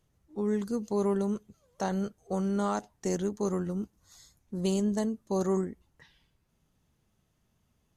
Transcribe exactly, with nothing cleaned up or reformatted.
உள்கு பொருளும் தன் ஒன்னார் தெரு பொருளும் வேந்தன் பொருள்